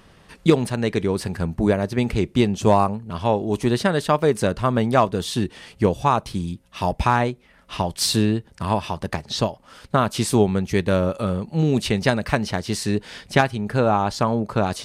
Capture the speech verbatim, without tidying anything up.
用餐的一个流程可能不一样，来这边可以变装，然后我觉得现在的消费者他们要的是有话题、好拍、好吃，然后好的感受。那其实我们觉得呃，目前这样的看起来，其实家庭客啊、商务客啊，其